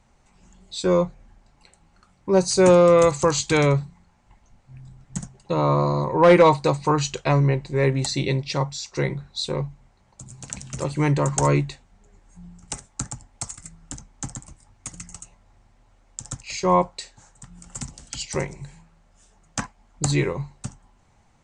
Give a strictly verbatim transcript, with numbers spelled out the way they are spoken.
So let's uh, first uh, uh, write off the first element that we see in chopped string. So document.write chopped string zero.